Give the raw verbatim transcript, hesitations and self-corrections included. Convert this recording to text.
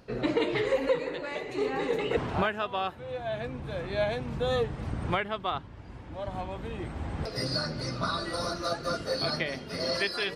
In a good way, yeah. Marhaba. يا هند يا هندي. Marhaba. مرحبا بيك. Okay, this is